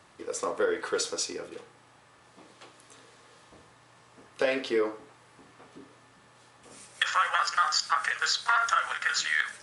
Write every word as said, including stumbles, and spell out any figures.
That's not very Christmassy of you. Thank you. If I was not stuck in the spot, I would kiss you.